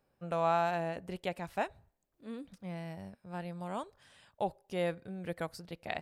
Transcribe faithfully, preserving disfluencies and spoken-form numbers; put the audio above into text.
då eh, dricker jag kaffe mm. eh, varje morgon. Och eh, brukar också dricka